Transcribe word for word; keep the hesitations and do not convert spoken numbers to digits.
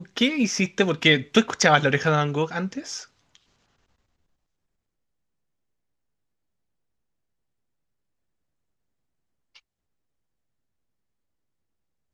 ¿Qué hiciste? Porque tú escuchabas La Oreja de Van Gogh antes.